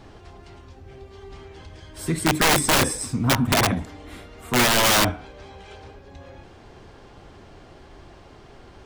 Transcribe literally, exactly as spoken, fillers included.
sixty-three assists, not bad. For, uh,